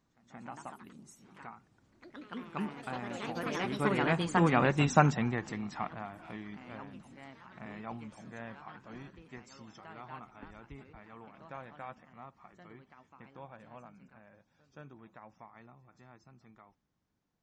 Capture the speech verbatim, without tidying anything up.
長達十年時間。咁咁誒，佢哋佢哋咧都有一啲申請嘅政策啊，去誒誒有唔同嘅排隊嘅次序啦，可能係有啲誒有老人家嘅家庭啦，排隊亦都係可能誒相對會較快啦，或者係申請較。